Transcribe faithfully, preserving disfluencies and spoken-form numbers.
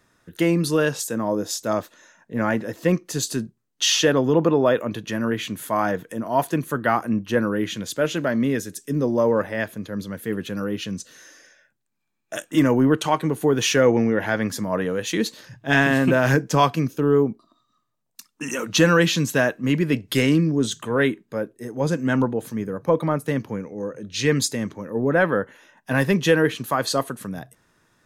games list and all this stuff. You know, I, I think just to shed a little bit of light onto Generation five, an often forgotten generation, especially by me, as it's in the lower half in terms of my favorite generations. Uh, you know, we were talking before the show when we were having some audio issues and uh, talking through, you know, generations that maybe the game was great, but it wasn't memorable from either a Pokemon standpoint or a gym standpoint or whatever. And I think Generation five suffered from that.